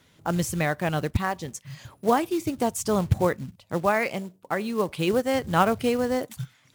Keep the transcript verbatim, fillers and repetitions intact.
uh, Miss America and other pageants. Why do you think that's still important? Or why? And are you okay with it? Not okay with it?